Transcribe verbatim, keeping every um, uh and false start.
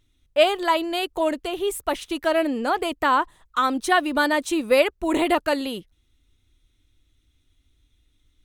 एअरलाईनने कोणतेही स्पष्टीकरण न देता आमच्या विमानाची वेळ पुढे ढकलली.